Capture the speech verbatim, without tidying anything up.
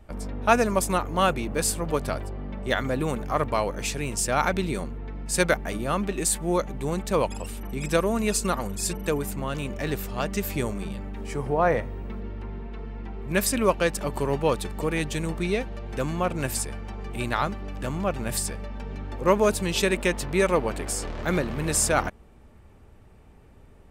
هذا المصنع ما بيه بس روبوتات، يعملون أربعة وعشرين ساعة باليوم سبع أيام بالأسبوع دون توقف، يقدرون يصنعون ستة وثمانين ألف هاتف يوميا. شو هواية؟ بنفس الوقت اكو روبوت بكوريا الجنوبية دمر نفسه، اي نعم دمر نفسه. روبوت من شركة بير روبوتكس عمل من الساعة